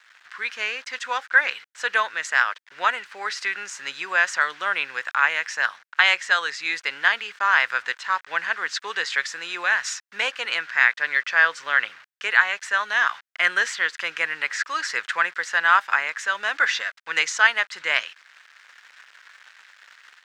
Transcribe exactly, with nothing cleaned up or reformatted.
pre-K to twelfth grade. So don't miss out. One in four students in the U S are learning with I X L. I X L is used in ninety-five of the top one hundred school districts in the U S. Make an impact on your child's learning. Get I X L now. And listeners can get an exclusive twenty percent off I X L membership when they sign up today.